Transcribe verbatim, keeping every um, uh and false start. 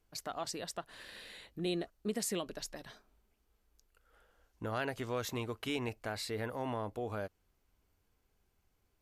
tästä asiasta, niin mitä silloin pitäisi tehdä? No ainakin voisi niinku kiinnittää siihen omaan puheen.